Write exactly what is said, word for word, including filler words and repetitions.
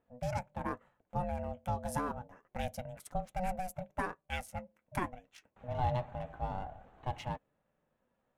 директора pomenutog zavoda, predsjednik skupštine distrikta Esad Kadrić. Bilo je nekoliko tačaka